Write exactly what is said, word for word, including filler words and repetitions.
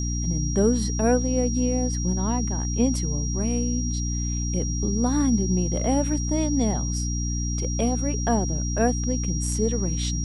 And in those earlier years, when I got into a rage, it blinded me to everything else, to every other earthly consideration.